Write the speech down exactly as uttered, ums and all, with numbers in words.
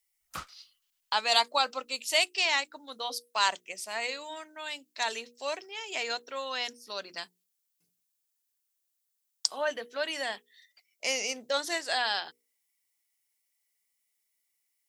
A ver, ¿a cuál? Porque sé que hay como dos parques. Hay uno en California y hay otro en Florida. Oh, el de Florida. Entonces, uh,